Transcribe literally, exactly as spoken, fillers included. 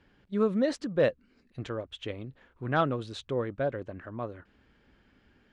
"You have missed a bit," interrupts Jane, who now knows the story better than her mother.